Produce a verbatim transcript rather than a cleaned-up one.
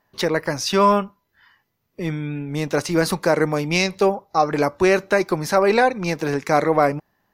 escuchar la canción. Mientras iba en su carro en movimiento, abre la puerta y comienza a bailar mientras el carro va en movimiento.